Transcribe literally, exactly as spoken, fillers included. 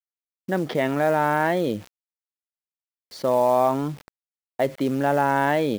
น้ำแข็งละลายสองไอติมละลาย